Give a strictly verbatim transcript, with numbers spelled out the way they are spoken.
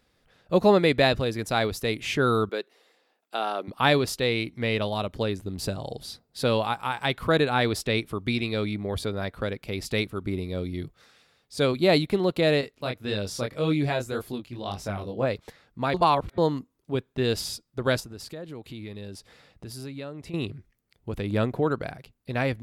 Oklahoma made bad plays against Iowa State, sure, but um, Iowa State made a lot of plays themselves. So I, I credit Iowa State for beating O U more so than I credit K-State for beating O U. So, yeah, you can look at it like this. Like, O U has their fluky loss out of the way. My problem with this, the rest of the schedule, Keegan, is this is a young team with a young quarterback, and I have